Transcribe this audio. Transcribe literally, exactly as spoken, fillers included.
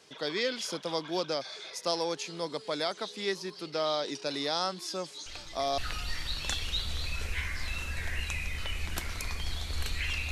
Буковель с этого года стало очень много поляков ездить туда, итальянцев.